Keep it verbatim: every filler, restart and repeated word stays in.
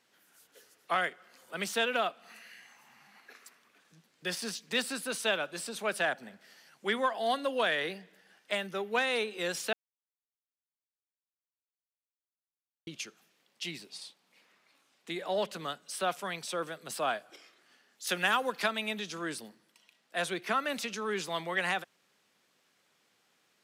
All right, let me set it up. This is, this is the setup. This is what's happening. We were on the way, and the way is teacher, Jesus, the ultimate suffering servant Messiah. So now we're coming into Jerusalem. As we come into Jerusalem, we're going to have